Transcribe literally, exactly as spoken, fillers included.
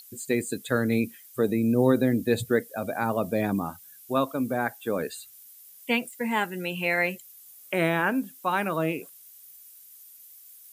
States Attorney for the Northern District of Alabama. Welcome back, Joyce. Thanks for having me, Harry. And finally,